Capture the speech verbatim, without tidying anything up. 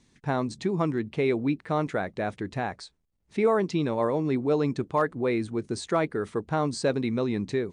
two hundred K a week contract after tax. Fiorentina are only willing to part ways with the striker for seventy million pounds too.